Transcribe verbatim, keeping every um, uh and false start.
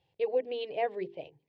It would mean everything.